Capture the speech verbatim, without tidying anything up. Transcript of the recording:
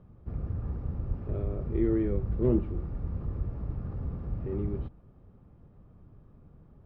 uh, area of Brunswick, and he was